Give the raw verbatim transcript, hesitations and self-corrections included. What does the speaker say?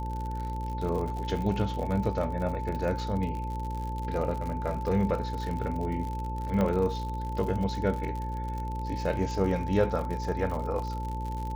Yo escuché mucho en su momento también a Michael Jackson y, y la verdad que me encantó y me pareció siempre muy, muy novedoso. Siento que es música que si saliese hoy en día también sería novedosa.